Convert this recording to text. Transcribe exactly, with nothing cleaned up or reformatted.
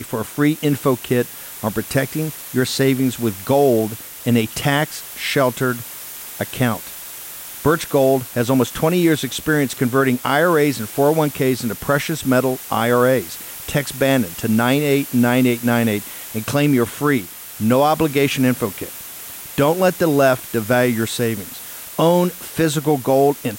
for a free info kit on protecting your savings with gold in a tax-sheltered account. Birch Gold has almost twenty years experience converting I R As and four oh one k's into precious metal I R As. Text Bannon to nine eight nine eight nine eight and claim your free, no-obligation info kit. Don't let the left devalue your savings. Own physical gold and